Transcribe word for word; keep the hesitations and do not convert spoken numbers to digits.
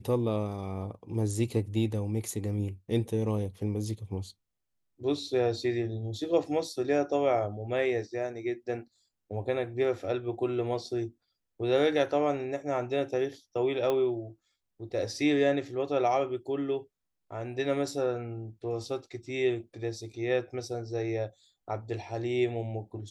يطلع مزيكا جديدة وميكس جميل. انت ايه رأيك في المزيكا في مصر؟ بص يا سيدي، الموسيقى في مصر ليها طابع مميز يعني جدا، ومكانة كبيرة في قلب كل مصري. وده راجع طبعا إن إحنا عندنا تاريخ طويل قوي و... وتأثير يعني في الوطن العربي كله. عندنا مثلا تراثات كتير، كلاسيكيات مثلا زي عبد الحليم وأم كلثوم